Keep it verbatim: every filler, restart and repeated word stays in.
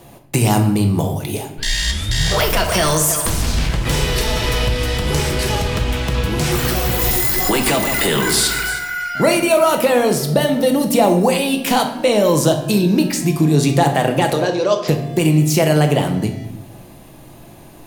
te a memoria. Wake up pills. Wake up pills. Radio Rockers, benvenuti a Wake Up Pills, il mix di curiosità targato Radio Rock per iniziare alla grande.